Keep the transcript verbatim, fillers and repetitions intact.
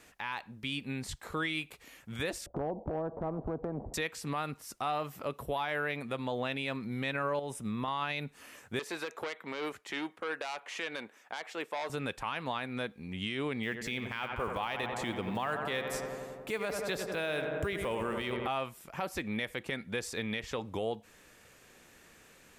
at Beaton's Creek. This gold pour comes within six months of acquiring the Millennium Minerals mine. This is a quick move to production and actually falls in the timeline that you and your team have provided to the markets. Give us just a brief overview of how significant this initial gold